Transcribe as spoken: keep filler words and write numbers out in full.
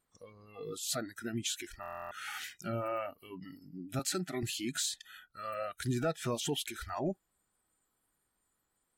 социально-экономических наук, доцент РАНХИКС, кандидат философских наук.